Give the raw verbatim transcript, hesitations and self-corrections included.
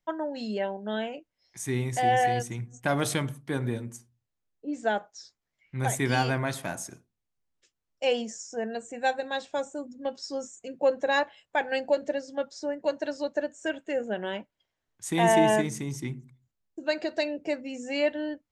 ou não iam, não é? Sim, sim, sim, sim. Estavas sempre dependente. Exato. Na Pá, cidade é e mais fácil. é isso, na cidade é mais fácil de uma pessoa se encontrar. Pá, não encontras uma pessoa, encontras outra de certeza, não é? Sim, sim, sim, sim, sim. Se bem que eu tenho que dizer